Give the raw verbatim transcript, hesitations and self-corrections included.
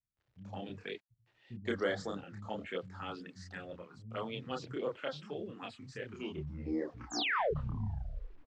commentary. Good wrestling and commentary of Taz and Excalibur was brilliant. Let's put our Chris Cole in last week's episode.